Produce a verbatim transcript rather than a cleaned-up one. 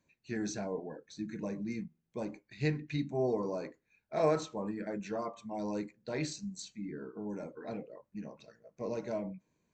here's how it works. You could like leave like hint people or like, oh, that's funny. I dropped my like Dyson sphere or whatever. I don't know. You know what I'm talking about. But like um